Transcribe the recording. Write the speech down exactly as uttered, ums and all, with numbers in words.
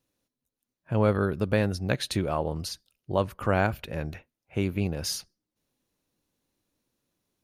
However, the band's next two albums, Lovecraft and Hey Venus!